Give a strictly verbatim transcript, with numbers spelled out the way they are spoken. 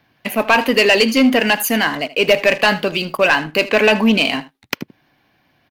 Fa parte della legge internazionale ed è pertanto vincolante per la Guinea.